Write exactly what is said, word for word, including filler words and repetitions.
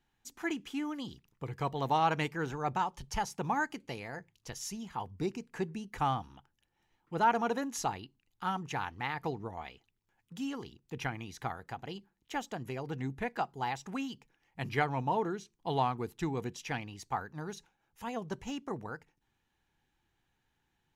It's pretty puny, but a couple of automakers are about to test the market there to see how big it could become. With Automotive Insight, I'm John McElroy. Geely, the Chinese car company, just unveiled a new pickup last week, and General Motors, along with two of its Chinese partners, filed the paperwork